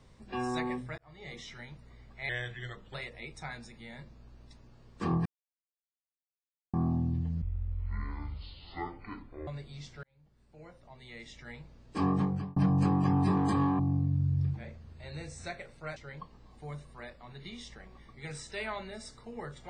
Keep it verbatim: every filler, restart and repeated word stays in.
second fret on the A string, and you're going to play it eight times again. Second on the E string, fourth on the A string. Okay, and then second fret string, fourth fret on the D string. You're going to stay on this chord